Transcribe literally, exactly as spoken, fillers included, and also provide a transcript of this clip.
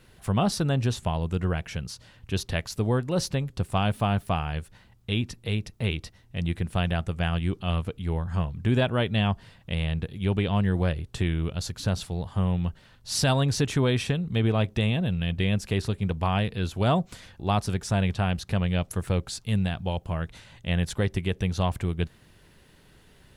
from us, and then just follow the directions. Just text the word listing to five five five, eight eight eight, and you can find out the value of your home. Do that right now, and you'll be on your way to a successful home selling situation, maybe like Dan, and in Dan's case, looking to buy as well. Lots of exciting times coming up for folks in that ballpark, and it's great to get things off to a good